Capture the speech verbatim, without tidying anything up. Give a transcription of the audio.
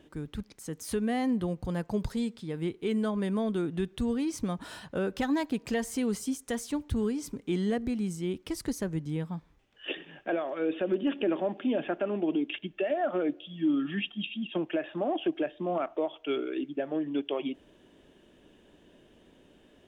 que toute cette semaine. Donc, on a compris qu'il y avait énormément de, de tourisme. Euh, Carnac est classé aussi station tourisme et labellisée. Qu'est-ce que ça veut dire ? Alors, euh, ça veut dire qu'elle remplit un certain nombre de critères euh, qui euh, justifient son classement. Ce classement apporte euh, évidemment une notoriété